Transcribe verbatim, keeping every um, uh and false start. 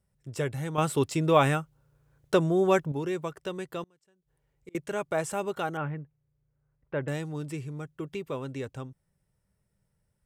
जॾहिं मां सोचींदो आहियां त मूं वटि बुरे वक़्त में कम अचनि एतिरा पैसा बि कान आहिनि, तॾहिं मुंहिंजी हिमत टुटी पवंदी अथमि।